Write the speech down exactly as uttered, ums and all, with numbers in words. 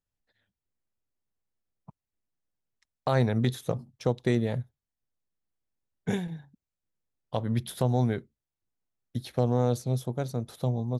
Aynen bir tutam. Çok değil yani. Abi bir tutam olmuyor. İki parmağın arasına sokarsan tutam olmaz.